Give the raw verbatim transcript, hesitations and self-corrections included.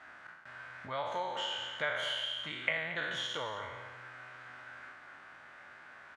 Well, folks, that's the end of the story.